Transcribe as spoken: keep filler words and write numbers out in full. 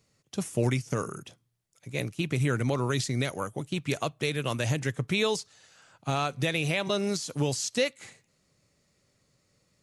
to forty-third. Again, keep it here to Motor Racing Network. We'll keep you updated on the Hendrick appeals. Uh, Denny Hamlin's will stick.